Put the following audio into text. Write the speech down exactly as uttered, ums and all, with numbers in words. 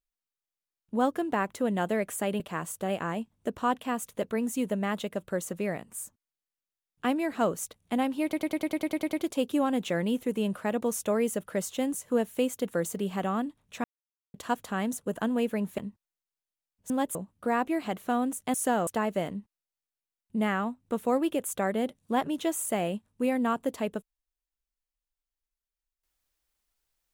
Welcome back to another exciting Cast A I, the podcast that brings you the magic of perseverance. I'm your host, and I'm here to take you on a journey through the incredible stories of Christians who have faced adversity head-on, tried tough times with unwavering faith. So let's grab your headphones and so dive in. Now, before we get started, let me just say, we are not the type of